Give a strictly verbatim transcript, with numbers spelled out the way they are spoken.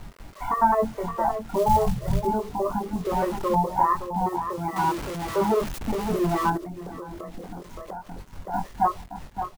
has is that full, beautiful, hunky-dory back and the whole city around it just looks like it looks like stuff, stuff, stuff, stuff.